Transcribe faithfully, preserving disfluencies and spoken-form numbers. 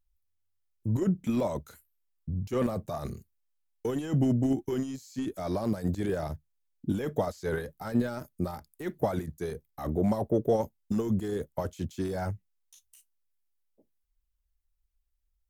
Goodluck Jonathan, onye bụbu onyeisi ala Naịjirịa, lekwasịrị anya na ịkwalite agụmakwụkwọ n'oge ọchịchị ya.